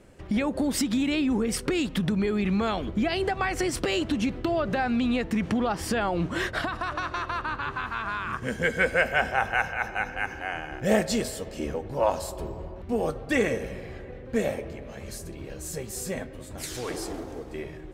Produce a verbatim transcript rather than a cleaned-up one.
E eu conseguirei o respeito do meu irmão. E ainda mais respeito de toda a minha tripulação. É disso que eu gosto. Poder. Pegue maestria seiscentos na foice do poder.